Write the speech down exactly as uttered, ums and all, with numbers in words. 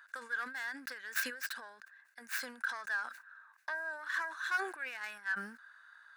The little man did as he was told, and soon called out, "Oh, how hungry I am!"